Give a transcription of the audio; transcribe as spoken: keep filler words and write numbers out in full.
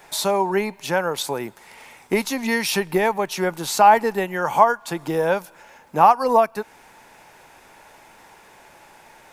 So reap generously. Each of you should give what you have decided in your heart to give, not reluctant.